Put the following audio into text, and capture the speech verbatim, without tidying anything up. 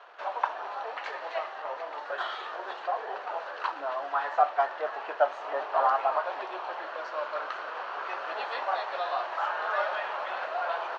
Não, uma ressapcada que é porque tava se dando pra lá, tava. Eu pedi pra que o pessoal aparecesse. Porque ele vem aquela lá.